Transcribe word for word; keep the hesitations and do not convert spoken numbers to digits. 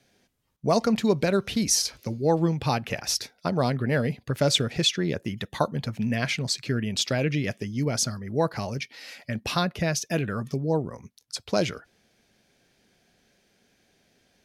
Welcome to A Better Peace, the War Room podcast. I'm Ron Graneri, professor of history at the Department of National Security and Strategy at the U S Army War College and podcast editor of the War Room. It's a pleasure.